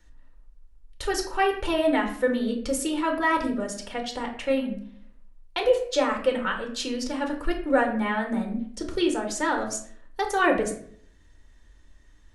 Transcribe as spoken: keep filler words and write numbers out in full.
'Twas quite pay enough for me to see how glad he was to catch that train. And if Jack and I choose to have a quick run now and then to please ourselves, that's our business.